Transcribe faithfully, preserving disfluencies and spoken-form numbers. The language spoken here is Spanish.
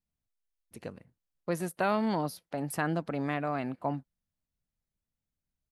Platícame. Pues estábamos pensando primero en